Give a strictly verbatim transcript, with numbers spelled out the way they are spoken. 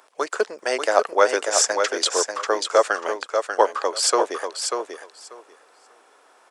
We couldn't make we out couldn't whether make the sentries were pro-government or pro-Soviet.